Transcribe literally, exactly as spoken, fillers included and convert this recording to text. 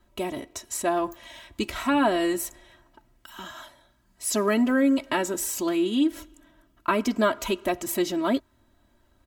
get it. So because uh, surrendering as a slave, I did not take that decision lightly.